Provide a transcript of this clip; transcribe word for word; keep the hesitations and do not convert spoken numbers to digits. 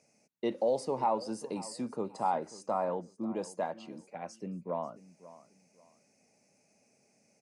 It also houses a Sukhothai-style Buddha statue cast in bronze.